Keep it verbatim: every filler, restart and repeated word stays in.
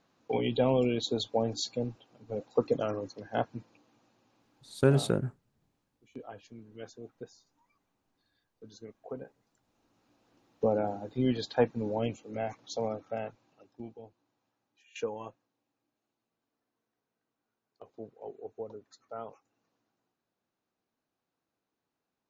But when you download it, it says wineskin. I'm going to click it. I don't know what's going to happen. Citizen. Uh, we should, I shouldn't be messing with this. I'm just going to quit it. But uh, I think you're just typing wine for Mac or something like that on Google. It should show up of, of, of what it's about.